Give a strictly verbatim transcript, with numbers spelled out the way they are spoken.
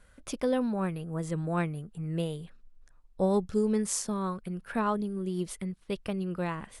Particular morning was a morning in May, all bloom and song and crowding leaves and thickening grass.